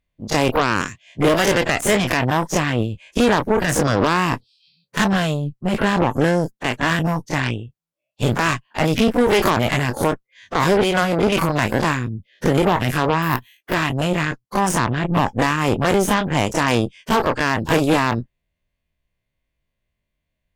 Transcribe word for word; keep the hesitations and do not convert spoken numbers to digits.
ใจกว่าเดี๋ยวมันจะไปแตะเส้นในการนอกใจที่เราพูดกันเสมอว่าทำไมไม่กล้าบอกเลิกแต่กล้านอกใจเห็นป่ะอันนี้พี่พูดไว้ก่อนในอนาคตต่อให้วันนี้น้องยังไม่มีคนใหม่ก็ตามถึงได้บอกนะคะว่าการไม่รักก็สามารถบอกได้ไม่ได้สร้างแผลใจเท่ากับการพยายาม